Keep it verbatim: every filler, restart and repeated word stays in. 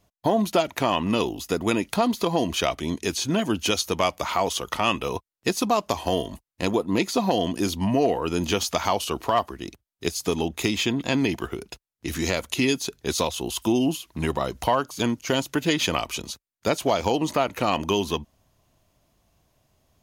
Homes dot com knows that when it comes to home shopping, it's never just about the house or condo. It's about the home. And what makes a home is more than just the house or property. It's the location and neighborhood. If you have kids, it's also schools, nearby parks, and transportation options. That's why Homes dot com goes above